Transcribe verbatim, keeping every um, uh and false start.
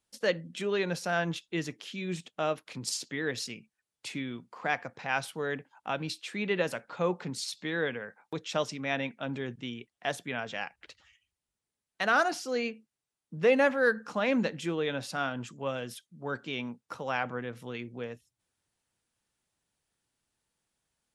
that Julian Assange is accused of conspiracy to crack a password. Um, he's treated as a co-conspirator with Chelsea Manning under the Espionage Act. And honestly, they never claimed that Julian Assange was working collaboratively with